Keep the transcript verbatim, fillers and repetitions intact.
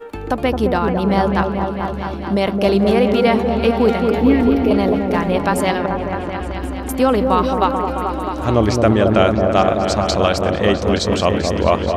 Pegidaan nimeltä. Merkelin mielipide ei kuitenkaan ollut kenellekään epäselvä. Se oli vahva. Hän oli sitä mieltä, että saksalaisten ei tulisi osallistua